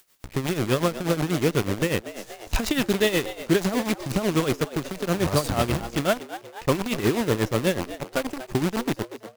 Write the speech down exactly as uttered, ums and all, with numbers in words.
굉장히 위험한 순간들이 이어졌는데 사실 근데 그래서 한국이 부상 우려가 있었고 실제로 한 명 부상 당하긴 했지만 경기 내용 면에서는 약간 좀 좋은 점도 있었거든요.